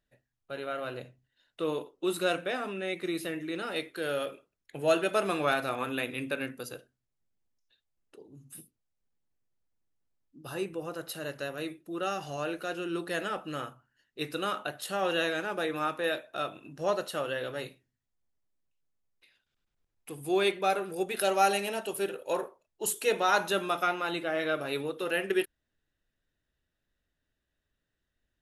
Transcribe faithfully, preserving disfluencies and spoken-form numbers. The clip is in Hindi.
परिवार वाले। तो उस घर पे हमने एक रिसेंटली ना एक वॉलपेपर मंगवाया था ऑनलाइन इंटरनेट पर सर। तो भाई बहुत अच्छा रहता है भाई, पूरा हॉल का जो लुक है ना अपना, इतना अच्छा हो जाएगा ना भाई वहां पे, अ, बहुत अच्छा हो जाएगा भाई। तो वो एक बार वो भी करवा लेंगे ना तो फिर, और उसके बाद जब मकान मालिक आएगा भाई वो तो रेंट भी